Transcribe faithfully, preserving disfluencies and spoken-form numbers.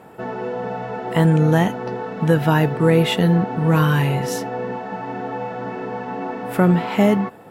and let the vibration rise from head